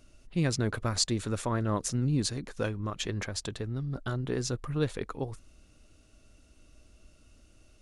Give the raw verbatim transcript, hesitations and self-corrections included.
He has no capacity for the fine arts and music, though much interested in them, and is a prolific author.